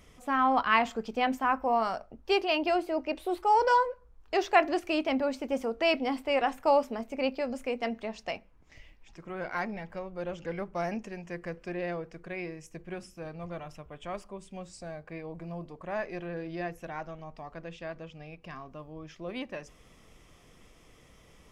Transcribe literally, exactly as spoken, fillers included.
Sau, aišku, kitiems sako, tik lenkiausi jau kaip suskaudo, iškart viską įtempiau, užsitiesiau taip, nes tai yra skausmas, tik reikėjo viską įtempti prieš tai. Iš tikrųjų, Agnė kalba ir aš galiu paantrinti, kad turėjau tikrai stiprius nugaros apačios skausmus, kai auginau dukrą ir jie atsirado nuo to, kad aš ją dažnai keldavau iš lovytės.